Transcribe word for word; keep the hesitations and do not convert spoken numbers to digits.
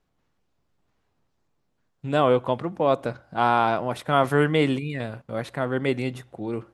Não, eu compro bota. Ah, eu acho que é uma vermelhinha. Eu acho que é uma vermelhinha de couro.